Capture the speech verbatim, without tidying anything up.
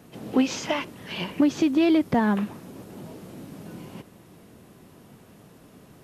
Мы сидели там.